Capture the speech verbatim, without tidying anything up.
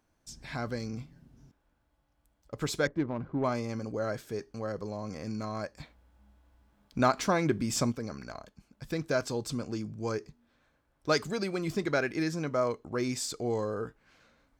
having a perspective on who I am and where I fit and where I belong, and not not trying to be something I'm not. I think that's ultimately what, like, really, when you think about it, it isn't about race or